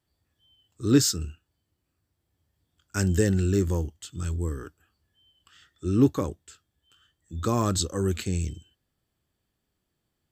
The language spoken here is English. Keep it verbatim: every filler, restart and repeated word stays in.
Listen and then live out my word. Look out. God's hurricane